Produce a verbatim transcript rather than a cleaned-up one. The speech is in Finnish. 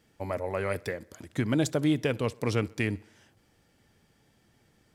numerolla jo eteenpäin. kymmenestä viiteentoista prosenttiin